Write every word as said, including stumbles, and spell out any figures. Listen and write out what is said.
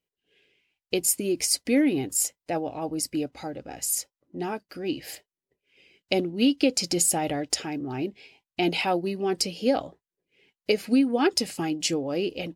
It's the experience that will always be a part of us, not grief. And we get to decide our timeline and how we want to heal. If we want to find joy and